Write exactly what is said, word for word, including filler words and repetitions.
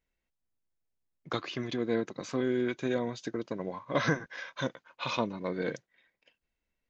学費無料だよとか、そういう提案をしてくれたのも母なので、